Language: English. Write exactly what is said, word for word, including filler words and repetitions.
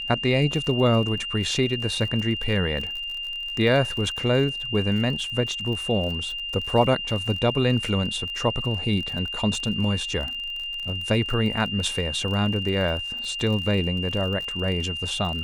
At the age of the world which preceded the secondary period, the Earth was clothed with immense vegetable forms, the product of the double influence of tropical heat and constant moisture. A vapory atmosphere surrounded the Earth, still veiling the direct rays of the sun.